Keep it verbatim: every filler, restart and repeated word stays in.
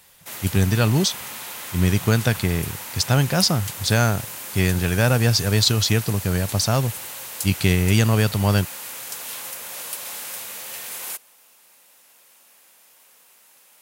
Y prendí la luz y me di cuenta que, que estaba en casa. O sea, que en realidad había, había sido cierto lo que había pasado y que ella no había tomado en